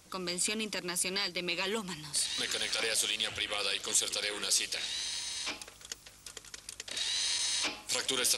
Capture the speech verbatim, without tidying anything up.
Convención Internacional de Megalómanos. Me conectaré a su línea privada y concertaré una cita. Fractura está